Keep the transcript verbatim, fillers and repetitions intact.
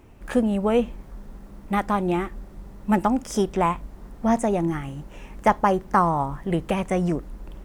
คืองี้เว้ยณตอนเนี้ยมันต้องคิดแล้วว่าจะยังไงจะไปต่อหรือแกจะหยุด